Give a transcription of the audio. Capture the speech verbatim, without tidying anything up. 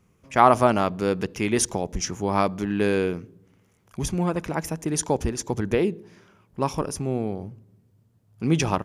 مش عارف انا بالتلسكوب نشوفوها بال واسمه هذاك العكس تاع التلسكوب، تلسكوب البعيد، والاخر اسمه المجهر.